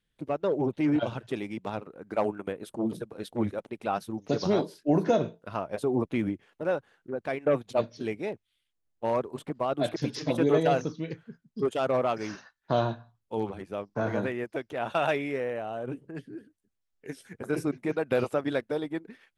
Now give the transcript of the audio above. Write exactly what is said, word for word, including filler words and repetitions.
की बात ना उड़ती हुई बाहर चलेगी, बाहर ग्राउंड में, स्कूल से, स्कूल के अपनी क्लासरूम के सच में बाहर। उड़कर? हाँ ऐसे उड़ती हुई, मतलब काइंड ऑफ जंप अच्छा लेके, और उसके बाद उसके अच्छा पीछे अच्छा पीछे दो मेरा यार चार सच में। दो चार और आ गई। हाँ ओ भाई साहब, हाँ मैं कहता हाँ। ये तो क्या ही है यार। ऐसे सुन के ना डर सा भी लगता है, लेकिन